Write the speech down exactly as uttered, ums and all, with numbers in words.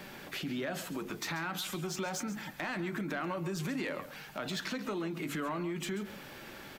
P D F with the tabs for this lesson, and you can download this video. Uh, just click the link if you're on YouTube.